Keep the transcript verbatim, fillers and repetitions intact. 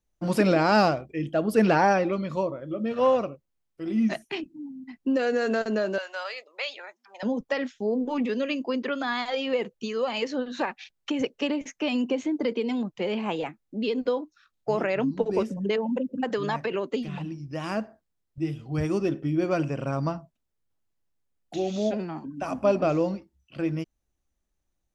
Estamos en la A, estamos en la A, es lo mejor, es lo mejor. Feliz. No, no, no, no, no, no, yo, ve, yo- a mí no me gusta el fútbol, yo no le encuentro nada divertido a eso, o sea, ¿qué, se- qué les- qué- en qué se entretienen ustedes allá? Viendo No, correr un ¿no poco ves de hombres tras de una la pelota y ya. calidad del juego del pibe Valderrama? Cómo No, tapa el balón, René